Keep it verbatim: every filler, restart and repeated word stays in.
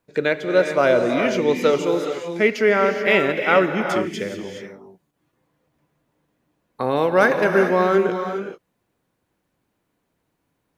Connect with us via the usual socials, Patreon, and our YouTube channel. All right, everyone.